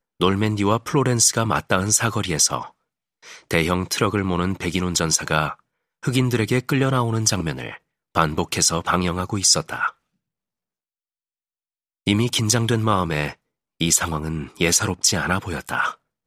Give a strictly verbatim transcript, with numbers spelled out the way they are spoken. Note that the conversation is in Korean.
놀맨디와 플로렌스가 맞닿은 사거리에서 대형 트럭을 모는 백인 운전사가 흑인들에게 끌려 나오는 장면을 반복해서 방영하고 있었다. 이미 긴장된 마음에 이 상황은 예사롭지 않아 보였다.